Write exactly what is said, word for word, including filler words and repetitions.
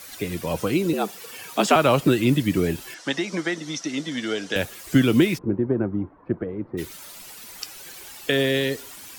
og foreninger. Og så er der også noget individuelt. Men det er ikke nødvendigvis det individuelle, der fylder mest, men det vender vi tilbage til. Øh,